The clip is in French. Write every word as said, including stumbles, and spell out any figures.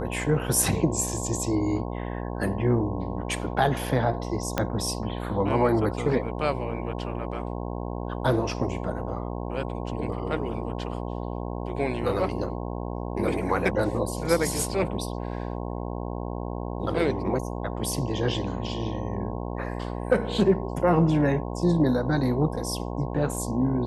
voiture, c'est c'est- c'est un lieu où tu peux pas le faire à pied, c'est pas possible. Il faut vraiment Ah, avoir mais une toi, voiture. Et... t'arriverais pas à avoir une voiture là-bas. Ah non, je conduis pas là-bas. Ouais, donc on peut pas louer une voiture. Du coup, on y va Non, non, pas. mais non. Non, mais moi là-bas, non, c'est C'est ça la c'est- c'est pas question. possible. Non, Ouais, mais mais moi, c'est pas possible. Déjà, j'ai j'ai- j'ai peur du vertige, mais là-bas, les routes, elles sont hyper sinueuses.